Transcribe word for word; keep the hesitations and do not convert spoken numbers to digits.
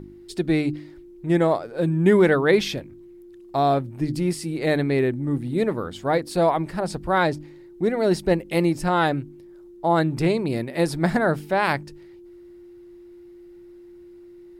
to be, you know, a new iteration of the D C animated movie universe, right? So I'm kind of surprised we didn't really spend any time on Damian. As a matter of fact,